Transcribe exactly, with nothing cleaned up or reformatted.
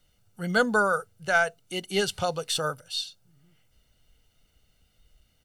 remember that it is public service.